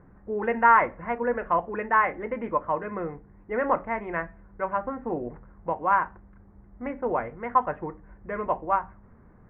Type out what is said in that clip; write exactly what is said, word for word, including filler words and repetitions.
กูเล่นได้ให้กูเล่นเป็นเขากูเล่นได้เล่นได้ดีกว่าเขาด้วยมึงยังไม่หมดแค่นี้นะรองเท้าส้นสูงบอกว่าไม่สวยไม่เข้ากับชุดเดินมาบอกว่า